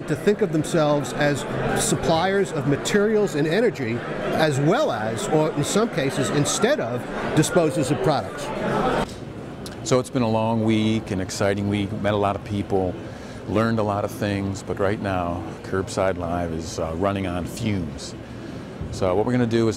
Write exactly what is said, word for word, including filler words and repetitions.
to think of themselves as suppliers of materials and energy, as well as, or in some cases, instead of, disposers of products. So it's been a long week, an exciting week, met a lot of people, learned a lot of things, but right now, Curbside Live is uh, running on fumes. So what we're going to do is